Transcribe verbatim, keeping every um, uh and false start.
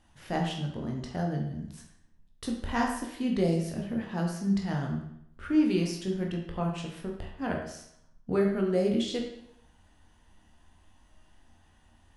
fashionable intelligence, to pass a few days at her house in town, previous to her departure for Paris, where her ladyship